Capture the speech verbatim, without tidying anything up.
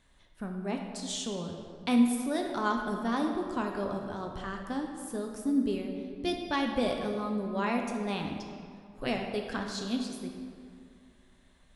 from wreck to shore, and slid off a valuable cargo of alpaca, silks, and beer, bit by bit along the wire to land, where they conscientiously